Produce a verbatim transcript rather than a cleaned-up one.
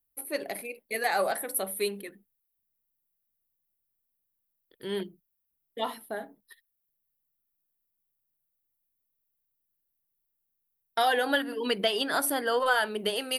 الصف الاخير كده او اخر صفين كده. امم. تحفه. اه، اللي هما اللي بيبقوا متضايقين اصلا، اللي هو متضايقين